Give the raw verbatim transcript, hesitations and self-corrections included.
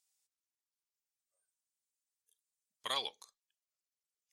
Пролог.